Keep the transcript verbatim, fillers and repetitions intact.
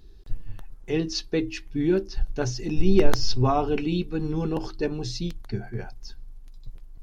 Elsbeth spürt, dass Elias wahre Liebe nur noch der Musik gehört.